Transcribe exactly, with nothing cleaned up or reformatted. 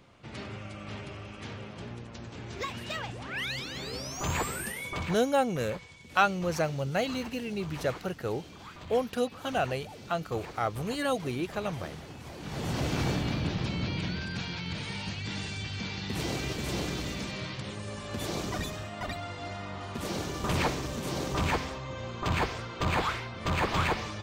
नों आंनो आं मोजां मोन्नाय लिरगिरिनि बिजाबफोरखौ अनथोब होनानै आंखौ आबुङै राव गैयै खालामबाय।